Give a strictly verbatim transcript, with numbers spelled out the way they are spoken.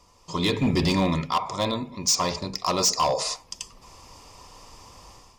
kontrollierten Bedingungen abbrennen und zeichnet alles auf.